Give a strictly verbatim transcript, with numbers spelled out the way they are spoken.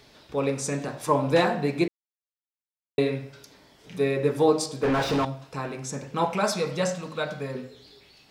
polling center. From there, they get the, the, the votes to the national tallying center. Now, class, we have just looked at the